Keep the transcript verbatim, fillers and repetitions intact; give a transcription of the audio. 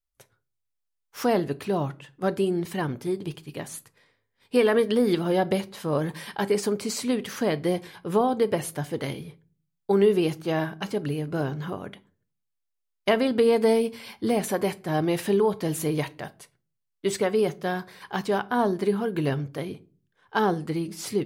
Självklart var din framtid viktigast. Hela mitt liv har jag bett för att det som till slut skedde var det bästa för dig. Och nu vet jag att jag blev bönhörd. Jag vill be dig läsa detta med förlåtelse i hjärtat. Du ska veta att jag aldrig har glömt dig, aldrig slutat.